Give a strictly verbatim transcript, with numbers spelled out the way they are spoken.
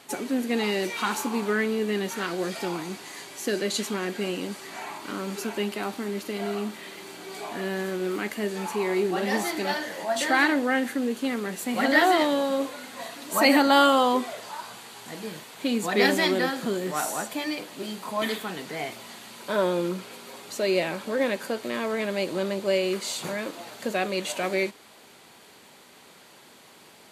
something's going to possibly burn you, then it's not worth doing. So that's just my opinion. Um, so thank y'all for understanding. Um, my cousin's here, even though he's going to try to run from the camera. Say hello. Say hello. I did. He's what being a little does, puss. Why, why can't it be recorded from the back? Um, so yeah, we're going to cook now. We're going to make lemon glazed shrimp because I made strawberry